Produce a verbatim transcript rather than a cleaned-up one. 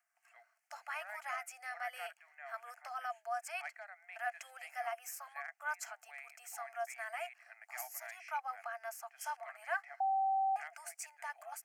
तपाईको राजीनामाले हाम्रो तलब बजेट र टोलीका लागि समग्र क्षतिपूर्ति संरचनालाई कसरी प्रभाव पार्न सक्छ भनेर दुश्चिन्ताग्रस्त